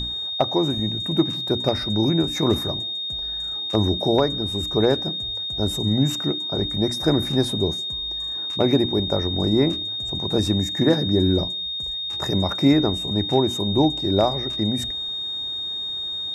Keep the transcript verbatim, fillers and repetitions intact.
à cause d'une toute petite tache brune sur le flanc. Un veau correct dans son squelette, dans son muscle, avec une extrême finesse d'os. Malgré des pointages moyens, son potentiel musculaire est bien là, très marqué dans son épaule et son dos qui est large et musclé.